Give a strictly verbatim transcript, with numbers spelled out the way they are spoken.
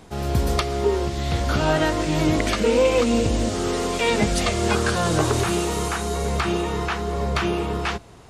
Caught up in a dream, in a technicolor.